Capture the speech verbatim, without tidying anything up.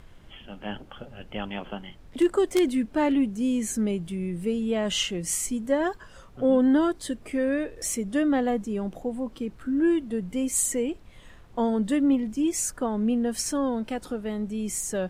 ces vingt dernières années. Du côté du paludisme et du V I H sida, mmh. on note que ces deux maladies ont provoqué plus de décès en deux mille dix qu'en mille neuf cent quatre-vingt-dix.